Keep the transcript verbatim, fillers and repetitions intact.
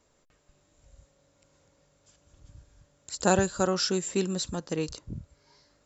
старые хорошие фильмы смотреть